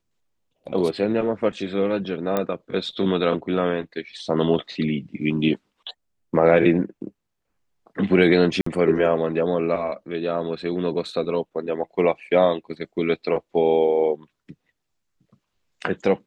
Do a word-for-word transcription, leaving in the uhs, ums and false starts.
Oh, se andiamo a farci solo la giornata a Prestumo tranquillamente ci stanno molti lidi, quindi magari pure che non ci informiamo, andiamo là, vediamo se uno costa troppo, andiamo a quello a fianco, se quello è troppo, è troppo